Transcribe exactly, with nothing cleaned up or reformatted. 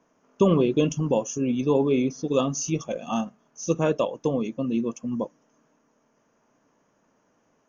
洞尾根城堡是一座位于苏格兰西海岸斯开岛洞尾根的一座城堡。